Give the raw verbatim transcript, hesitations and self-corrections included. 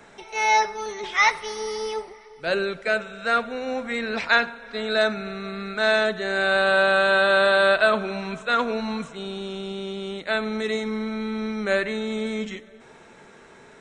كتاب حفيظ بل كذبوا بالحق لما جاءهم فهم في أمر مريج